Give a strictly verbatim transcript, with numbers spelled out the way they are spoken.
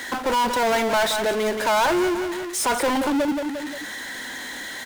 Tá pronto lá embaixo da minha casa, só que eu nunca